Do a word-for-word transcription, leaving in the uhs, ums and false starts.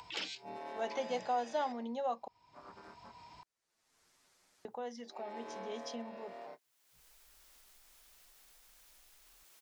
bategeka abazamura inyubako zikora zitwara muri iki gihe cy'imvura.